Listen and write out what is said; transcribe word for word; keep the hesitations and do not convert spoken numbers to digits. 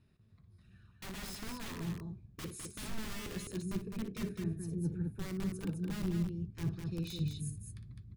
Under small, it still made a significant difference in the performance of many applications.